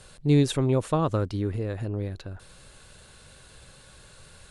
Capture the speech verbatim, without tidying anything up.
News from your father, do you hear, Henrietta?